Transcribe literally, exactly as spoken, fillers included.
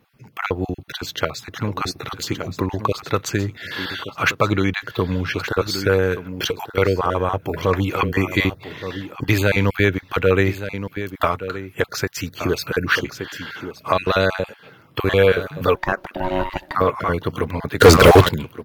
úpravu přes částečnou kastraci, úplnou kastraci, až pak dojde k tomu, že se přeoperovává pohlaví, aby i designově vypadaly tak, jak se cítí ve své duši. Ale to je velká problematika a je to problematika zdravotní.